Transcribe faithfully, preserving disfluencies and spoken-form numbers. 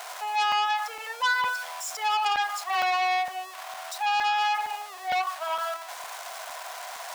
For delight still on turning, turning will come.